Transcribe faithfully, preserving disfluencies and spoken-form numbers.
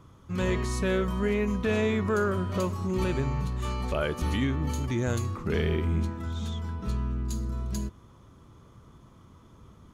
makes every endeavor of living by its beauty and grace.